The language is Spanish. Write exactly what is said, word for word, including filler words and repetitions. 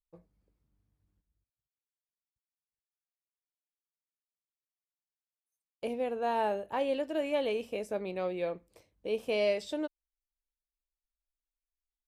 Es verdad. Ay, el otro día le dije eso a mi novio. Le dije, yo no